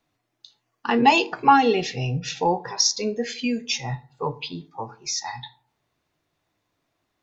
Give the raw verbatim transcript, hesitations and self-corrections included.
I make my living forecasting the future for people, he said.